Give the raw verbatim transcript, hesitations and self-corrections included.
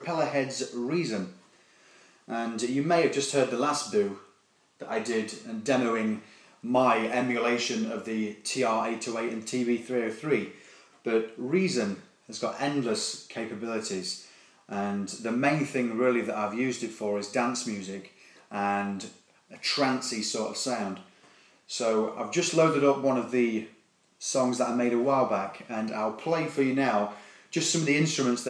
Propellerhead's Reason. And you may have just heard the last boo that I did and demoing my emulation of the T R eight oh eight and T V three oh three, but Reason has got endless capabilities, and the main thing really that I've used it for is dance music and a trancey sort of sound. So I've just loaded up one of the songs that I made a while back, and I'll play for you now just some of the instruments that